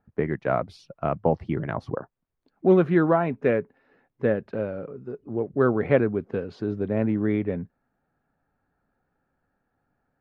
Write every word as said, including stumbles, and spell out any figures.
bigger jobs, uh, both here and elsewhere. Well, if you're right that that uh, the, where we're headed with this is that Andy Reid and